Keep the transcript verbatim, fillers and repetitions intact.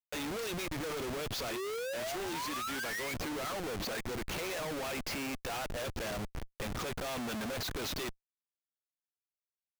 you really need to go to the website. It's real easy to do by going through our website. Go to K L Y T dot F M and click on the New Mexico State